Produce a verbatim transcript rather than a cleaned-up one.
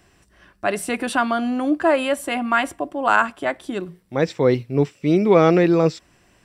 Parecia que o Xamã nunca ia ser mais popular que aquilo. Mas foi. No fim do ano ele lançou